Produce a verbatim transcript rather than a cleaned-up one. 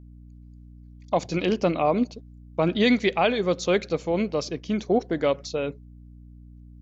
Auf den Elternabend waren irgendwie alle überzeugt davon, dass ihr Kind hochbegabt sei.